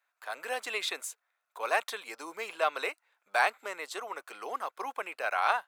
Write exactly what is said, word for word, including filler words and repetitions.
Congratulations! Collateral எதுவுமே இல்லாமலே bank manager உனக்கு லோன் அப்ரூவ் பண்ணிட்டாரா?